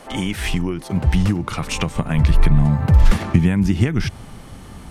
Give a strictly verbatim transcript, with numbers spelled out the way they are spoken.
E-Fuels und Biokraftstoffe eigentlich genau? Wie werden sie hergestellt?